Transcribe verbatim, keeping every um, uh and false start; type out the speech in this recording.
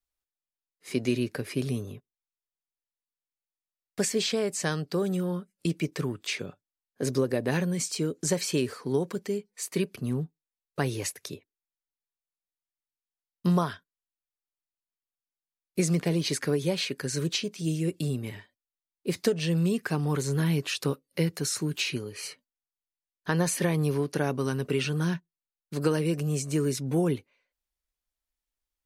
Федерико Феллини. Посвящается Антонио и Петруччо с благодарностью за все их хлопоты, стряпню, поездки. Ма. Из металлического ящика звучит ее имя, и в тот же миг Амор знает, что это случилось. Она с раннего утра была напряжена, в голове гнездилась боль,